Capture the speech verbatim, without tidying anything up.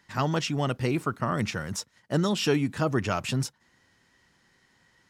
how much you want to pay for car insurance, and they'll show you coverage options.